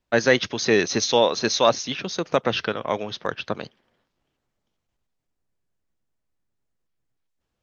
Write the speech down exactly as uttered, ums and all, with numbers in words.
Mas aí, tipo, você, você só, você só assiste ou você tá praticando algum esporte também?